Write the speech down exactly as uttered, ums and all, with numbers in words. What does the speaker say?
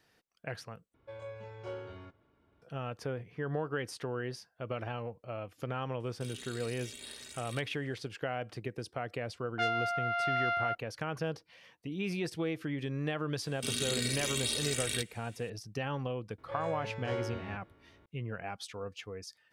Excellent. Uh, to hear more great stories about how uh, phenomenal this industry really is, uh, make sure you're subscribed to get this podcast wherever you're listening to your podcast content. The easiest way for you to never miss an episode and never miss any of our great content is to download the Car Wash Magazine app in your app store of choice.